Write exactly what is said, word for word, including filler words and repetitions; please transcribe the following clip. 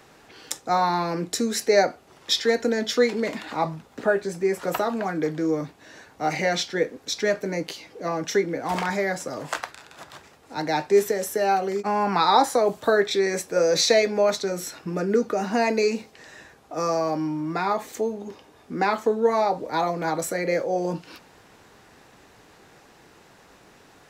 um, two-step strengthening treatment. I purchased this because I wanted to do a, a hair strengthening um, treatment on my hair. So I got this at Sally. Um, I also purchased the Shea Moisture's Manuka Honey um, Mouthful, Mouthful Raw. I don't know how to say that oil.